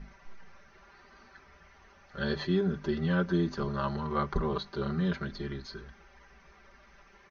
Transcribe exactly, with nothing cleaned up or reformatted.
Афина, ты не ответила на мой вопрос. Ты умеешь материться?